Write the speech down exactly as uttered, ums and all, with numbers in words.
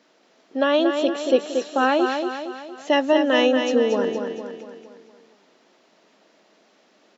nine six six five seven nine two one.